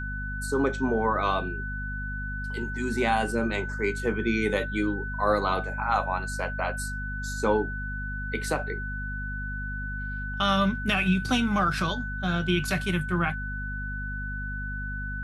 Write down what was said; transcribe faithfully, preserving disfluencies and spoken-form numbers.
so much more um, enthusiasm and creativity that you are allowed to have on a set that's so accepting. Um, now, you play Marshall, uh, the executive director.